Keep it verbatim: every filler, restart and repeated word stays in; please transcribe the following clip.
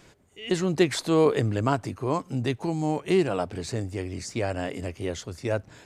Es un texto emblemático de cómo era la presencia cristiana en aquella sociedad